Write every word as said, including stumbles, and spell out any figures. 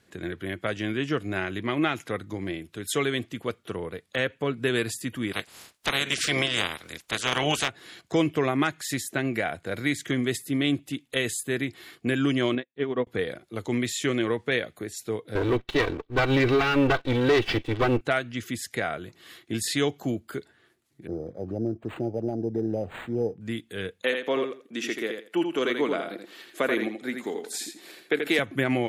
nelle prime pagine dei giornali, ma un altro argomento, il Sole ventiquattro Ore. Apple deve restituire tredici miliardi, il Tesoro U S A contro la maxi stangata, a rischio investimenti esteri nell'Unione Europea. La Commissione Europea, questo è l'occhiello, dall'Irlanda illeciti, vantaggi fiscali. Il C E O Cook, Eh, ovviamente stiamo parlando del C E O di eh, Apple, dice che è tutto regolare, faremo ricorsi. Perché abbiamo